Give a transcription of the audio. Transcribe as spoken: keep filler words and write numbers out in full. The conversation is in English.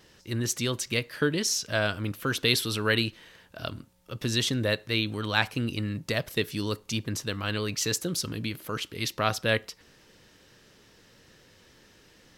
in this deal to get Curtis. Uh, I mean, first base was already um, a position that they were lacking in depth if you look deep into their minor league system, so maybe a first base prospect.